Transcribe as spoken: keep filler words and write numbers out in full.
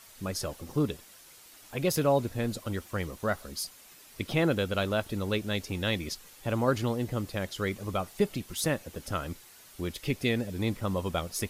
myself included. I guess it all depends on your frame of reference. The Canada that I left in the late nineteen nineties had a marginal income tax rate of about fifty percent at the time, which kicked in at an income of about sixty